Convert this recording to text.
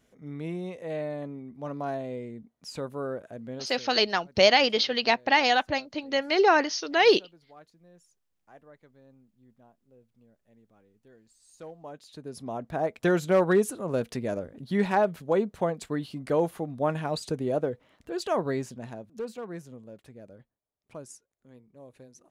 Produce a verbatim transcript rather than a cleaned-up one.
Me and one of my server administrators. Eu falei, não, peraí, deixa eu ligar pra ela pra entender melhor isso daí. I'd recommend you not live near anybody. There is so much to this mod pack. There's no reason to live together. You have waypoints where you can go from one house to the other. There's no reason to have. There's no reason to live together. Plus, I mean, no offense.